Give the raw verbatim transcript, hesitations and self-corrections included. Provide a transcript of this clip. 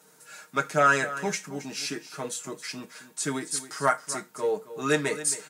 Mackay pushed wooden ship construction to its practical limits,